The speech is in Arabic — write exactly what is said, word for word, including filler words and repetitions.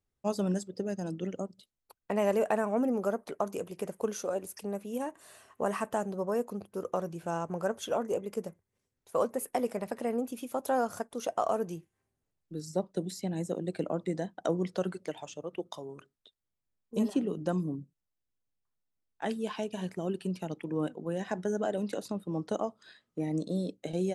معظم الناس بتبعد عن الدور الأرضي. انا غالبا انا عمري ما جربت الارضي قبل كده في كل الشقق اللي سكننا فيها، ولا حتى عند بابايا كنت دور ارضي، فما جربتش الارضي قبل كده. فقلت اسالك، انا فاكره ان انتي في فتره خدتوا شقه ارضي. بالظبط. بصي أنا عايزة أقولك الأرضي ده أول تارجت للحشرات والقوارض. يا انتي اللي لهوي. قدامهم. أي حاجة هيطلعوا لك انتي على طول، و- ويا حبذا بقى لو انتي أصلا في منطقة يعني ايه هي